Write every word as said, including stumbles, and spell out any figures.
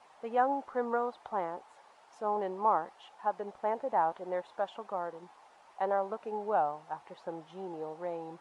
The young primrose plants, sown in March, have been planted out in their special garden, and are looking well after some genial rain.